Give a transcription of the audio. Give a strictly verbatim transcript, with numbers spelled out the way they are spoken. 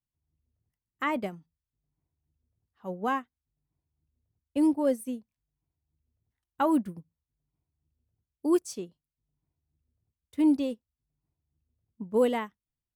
Adam, Hauwa, Ngozi, Audu, Uche, Tunde, Bola,